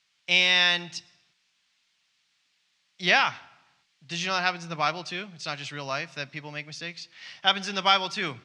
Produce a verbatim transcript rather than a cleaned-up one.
And yeah, did you know that happens in the Bible too? It's not just real life that people make mistakes. Happens in the Bible too.